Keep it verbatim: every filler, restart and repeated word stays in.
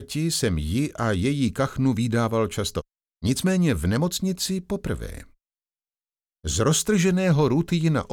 Ti jsem ji a její kachnu vídával často, nicméně v nemocnici poprvé. Z roztrženého Rutijina